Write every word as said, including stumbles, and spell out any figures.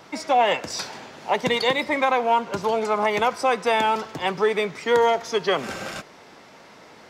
Diet. I can eat anything that I want as long as I'm hanging upside down and breathing pure oxygen.